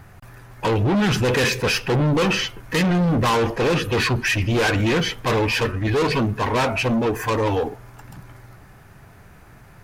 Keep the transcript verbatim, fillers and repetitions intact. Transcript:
Algunes d'aquestes tombes tenen d'altres de subsidiàries per als servidors enterrats amb el faraó.